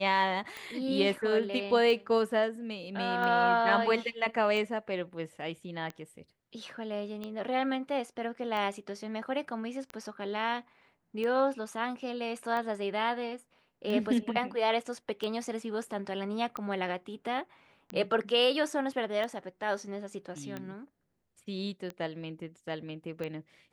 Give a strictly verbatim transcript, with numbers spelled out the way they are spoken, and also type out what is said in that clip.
y ese tipo Híjole. de cosas me, me, me dan Ay, vuelta en la cabeza, pero pues ahí sí nada que hacer. híjole, Jenny, no, realmente espero que la situación mejore. Como dices, pues ojalá Dios, los ángeles, todas las deidades, eh, pues puedan cuidar a estos pequeños seres vivos, tanto a la niña como a la gatita, eh, porque ellos son los verdaderos afectados en esa situación, Sí, ¿no? sí, totalmente, totalmente. Bueno,